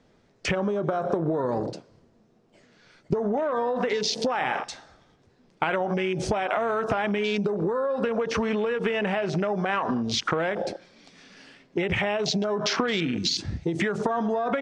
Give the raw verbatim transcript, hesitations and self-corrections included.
Tell me about the world. The world is flat. I don't mean flat earth. I mean the world in which we live in has no mountains, correct? It has no trees. If you're from Lubbock,